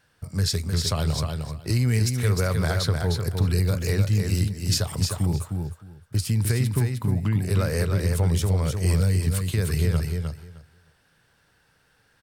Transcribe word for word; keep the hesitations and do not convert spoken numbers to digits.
med single sign-on. Ikke mindst kan du være opmærksom på, at du lægger alle dine æg i samme kurv. Hvis din Facebook, Google eller Apple informationer ender i de forkerte hænder,